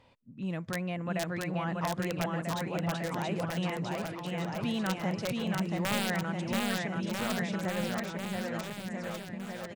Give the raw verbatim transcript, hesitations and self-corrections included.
you know, bring in whatever you, know, bring you want, in whatever all the abundance all in your life, and, and, and, and being authentic, being authentic, and entrepreneurship, entrepreneurship, entrepreneurship, entrepreneurship, entrepreneurship,